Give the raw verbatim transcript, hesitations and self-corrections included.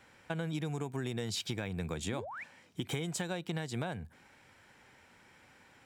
라는 이름으로 불리는 시기가 있는 거죠. 이 개인차가 있긴 하지만